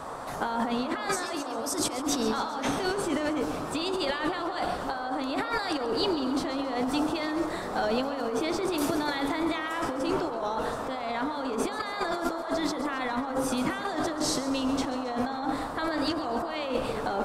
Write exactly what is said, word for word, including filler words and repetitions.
呃，很遗憾呢，有不是全体。哦，对不起对不起，集体拉票会。呃，很遗憾呢，有一名成员今天呃因为有一些事情不能来参加国庆朵，对，然后也希望大家能够多多支持他。然后其他的这十名成员呢，他们一会儿会呃。